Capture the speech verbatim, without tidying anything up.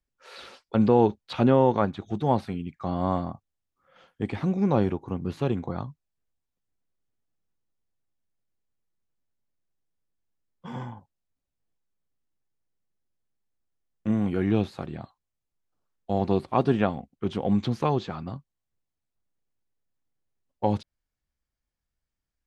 아니, 너 자녀가 이제 고등학생이니까 이렇게 한국 나이로 그럼 몇 살인 거야? 응, 열여섯 살이야. 어, 너 아들이랑 요즘 엄청 싸우지 않아? 어,